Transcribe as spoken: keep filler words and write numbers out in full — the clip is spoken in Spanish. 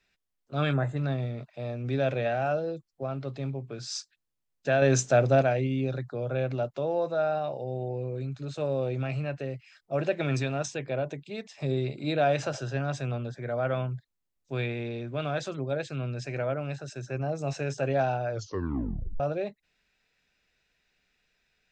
No me imagino en, en vida real cuánto tiempo pues ya de tardar ahí recorrerla toda o incluso imagínate, ahorita que mencionaste Karate Kid, eh, ir a esas escenas en donde se grabaron, pues bueno, a esos lugares en donde se grabaron esas escenas, no sé, estaría padre.